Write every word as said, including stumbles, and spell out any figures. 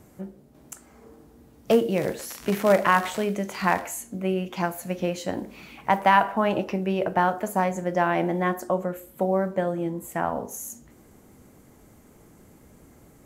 Eight years before it actually detects the calcification. At that point, it can be about the size of a dime, and that's over four billion cells.